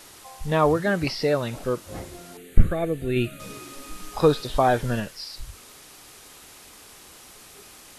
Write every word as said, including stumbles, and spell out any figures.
Now we're going to be sailing for probably close to five minutes.